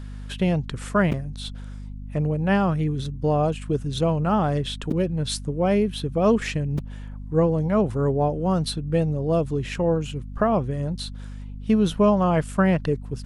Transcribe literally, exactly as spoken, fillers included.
extent to France, and when now he was obliged with his own eyes to witness the waves of ocean rolling over what once had been the lovely shores of Provence, he was well nigh frantic with